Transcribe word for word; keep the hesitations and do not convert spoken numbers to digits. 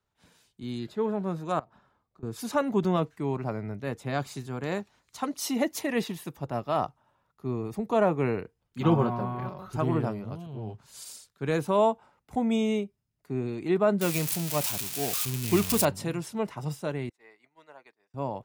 이 최호성 선수가 그 수산고등학교를 다녔는데 재학 시절에 참치 해체를 실습하다가 그 손가락을 잃어버렸다고 해요. 아, 사고를 당해가지고. 그래서 폼이 그 일반적인 폼과 다르고 그러네요. 골프 자체를 스물다섯 살에 이제 입문을 하게 돼서